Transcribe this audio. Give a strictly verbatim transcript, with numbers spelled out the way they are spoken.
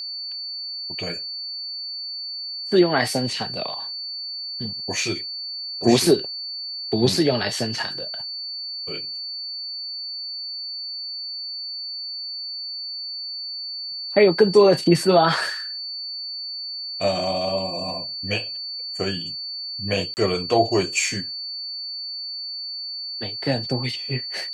不对，是用来生产的哦。嗯，不是，不是，不是，不是嗯，用来生产的。对，还有更多的提示吗？呃，每可以，每个人都会去，每个人都会去。